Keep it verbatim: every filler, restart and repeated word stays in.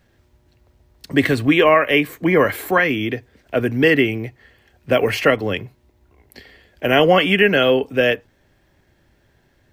because we are a we are afraid of admitting that we're struggling. And I want you to know that